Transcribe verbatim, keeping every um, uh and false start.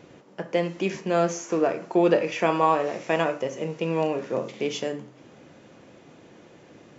attentiveness to like go the extra mile and like find out if there's anything wrong with your patient